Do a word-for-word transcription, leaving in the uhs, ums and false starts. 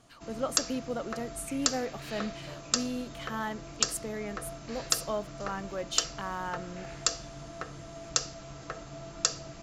With lots of people that we don't see very often, we can experience lots of language um,